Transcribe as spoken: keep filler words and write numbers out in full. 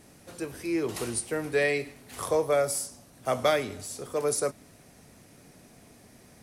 but it's termed a chovas habayis.